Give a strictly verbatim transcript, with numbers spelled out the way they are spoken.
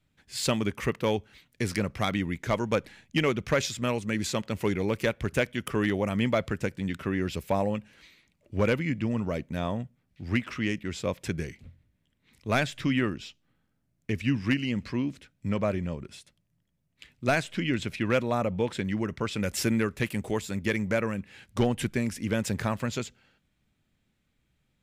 some of the crypto is going to probably recover. But, you know, the precious metals may be something for you to look at. Protect your career. What I mean by protecting your career is the following. Whatever you're doing right now, recreate yourself today. Last two years, if you really improved, nobody noticed. Last two years, if you read a lot of books and you were the person that's sitting there taking courses and getting better and going to things, events and conferences,